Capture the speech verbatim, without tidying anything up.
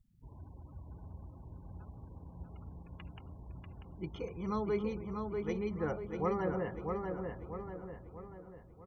You can't, you know, they need, you know, they need the, what do they win? What do they win? What do they win? What do they win?